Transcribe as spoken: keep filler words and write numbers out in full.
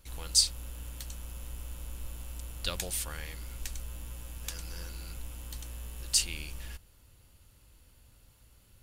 sequence, double frame, and then the T.